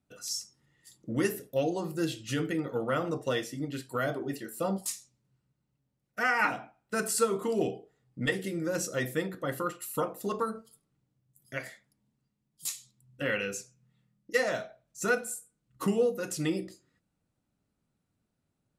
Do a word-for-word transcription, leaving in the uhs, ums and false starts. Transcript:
this. With all of this jumping around the place, you can just grab it with your thumb. Ah, that's so cool. Making this, I think, my first front flipper. Eh. There it is. Yeah, so that's cool, that's neat.